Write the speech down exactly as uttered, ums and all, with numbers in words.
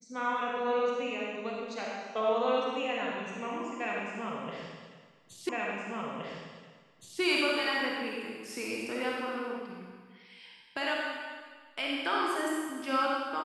Misma hora todos los días, tú vas a escuchar todos los días la misma música a la misma hora. A la misma hora. Sí, porque la repiten. Sí, estoy de acuerdo contigo. Pero entonces yo